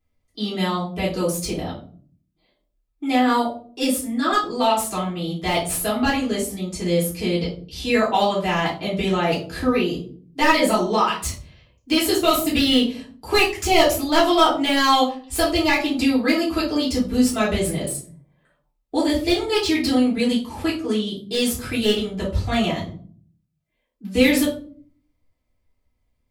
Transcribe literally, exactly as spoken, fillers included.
email that goes to them. Now, it's not lost on me that somebody listening to this could hear all of that and be like, Karee, that is a lot. This is supposed to be quick tips, level up now, something I can do really quickly to boost my business. Well, the thing that you're doing really quickly is creating the plan. There's a